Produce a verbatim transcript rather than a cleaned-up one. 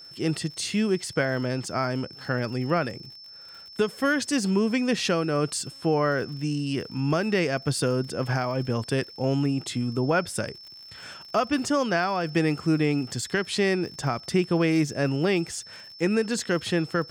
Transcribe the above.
into two experiments I'm currently running. The first is moving the show notes for the Monday episodes of How I Built It only to the website. Up until now, I've been including description, top takeaways, and links in the description for